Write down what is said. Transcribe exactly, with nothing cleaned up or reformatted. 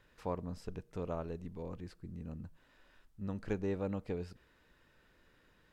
performance elettorale di Boris, quindi non, non credevano che avesse...